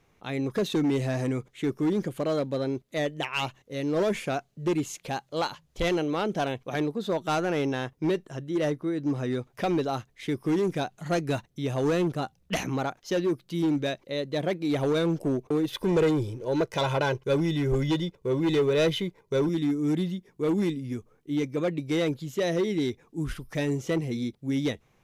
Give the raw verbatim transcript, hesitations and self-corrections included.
aynu ka soo meehaahno sheekooyinka farada badan ee dhaca ee nolosha deriska la teenan maantana waxaynu ku soo qaadanaynaa mid haddii Ilaahay ku idmahayo ka mid ah sheekooyinka ragga iyo haweenka dhexmara sidaad ogtiinba ee rag iyo haweenku way isku maran yihiin oo ma kala hadaan waa wiil iyo hooyadii waa wiil iyo walaashi waa wiil iyo ooridi waa wiil iyo iyo gabadhi gayaankiisa ahaydee uu shukaansan hayay weeyaan